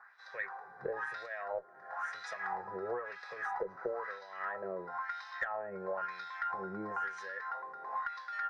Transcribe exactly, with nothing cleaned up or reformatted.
like as well, since I'm really close to the borderline of dying when he uses it.